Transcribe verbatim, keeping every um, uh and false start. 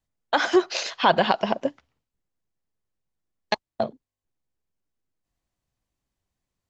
好的，好的，好的。